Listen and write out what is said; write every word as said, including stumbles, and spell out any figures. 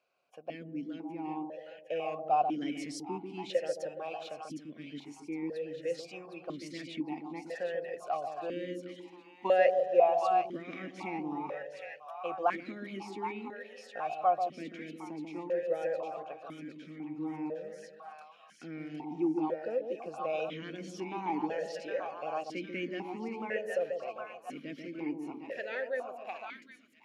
We love y'all. And Bobby likes his spooky. Shout out to Mike. Shout out to people under the stairs. We missed you. We gonna snatch you back next time. It's all good. But yes, we brought our panel. A Black Horror History, uh, sponsored by Dread Central. We brought it over to Comic-Con Grounds. Uh, you're welcome, because they had us denied last year, and I think they definitely learned something. They definitely learned something. Because our room was packed.